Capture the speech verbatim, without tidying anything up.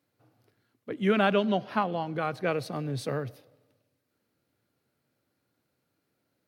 But you and I don't know how long God's got us on this earth.